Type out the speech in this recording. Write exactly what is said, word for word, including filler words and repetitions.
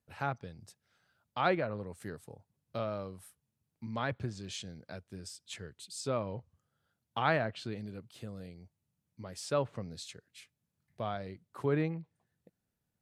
happened, I got a little fearful of my position at this church. So I actually ended up killing myself from this church by quitting